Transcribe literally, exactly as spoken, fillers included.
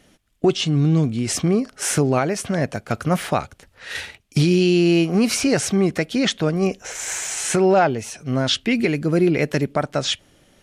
очень многие СМИ ссылались на это как на факт. И не все СМИ такие, что они ссылались на Шпигель и говорили, это репортаж